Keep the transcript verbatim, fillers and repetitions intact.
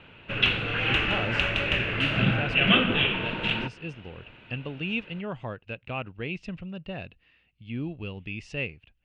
Because you confess that Jesus is Lord and believe in your heart that God raised him from the dead, you will be saved.